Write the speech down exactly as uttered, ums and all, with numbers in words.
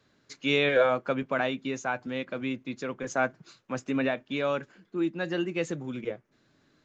किए, कभी पढ़ाई किए साथ में, कभी टीचरों के साथ मस्ती मजाक किए, और तू इतना जल्दी कैसे भूल गया?